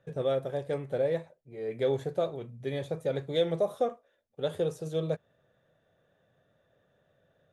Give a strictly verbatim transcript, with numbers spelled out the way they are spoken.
انت بقى تخيل كده انت رايح جو شتاء والدنيا شتي عليك وجاي متأخر، في الآخر الأستاذ يقول لك